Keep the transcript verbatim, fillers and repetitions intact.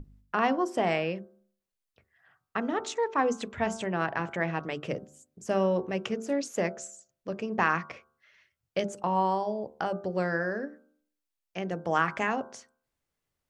I will say, I'm not sure if I was depressed or not after I had my kids. So my kids are six. Looking back, it's all a blur and a blackout.